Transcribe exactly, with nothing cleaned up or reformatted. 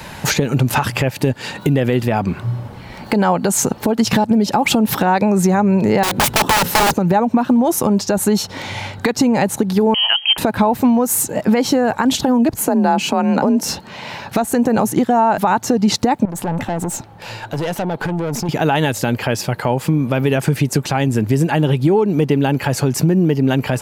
aufstellen und um Fachkräfte in der Welt werben. Genau, das wollte ich gerade nämlich auch schon fragen. Sie haben ja gesprochen, dass man Werbung machen muss und dass sich Göttingen als Region verkaufen muss. Welche Anstrengungen gibt es denn da schon und was sind denn aus Ihrer Warte die Stärken des Landkreises? Also erst einmal können wir uns nicht allein als Landkreis verkaufen, weil wir dafür viel zu klein sind. Wir sind eine Region mit dem Landkreis Holzminden, mit dem Landkreis